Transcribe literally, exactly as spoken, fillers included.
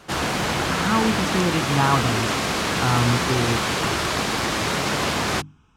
How we can do it is nowadays, um, is